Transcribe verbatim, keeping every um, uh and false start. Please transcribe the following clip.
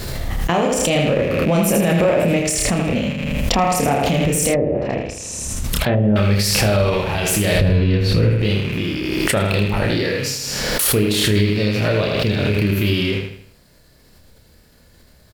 Alex Gamberg, once a member of Mixed Company, talks about campus stereotypes. I know Mixed Co has the identity of sort of being the drunken partiers. Fleet Street is our, like, you know, the goofy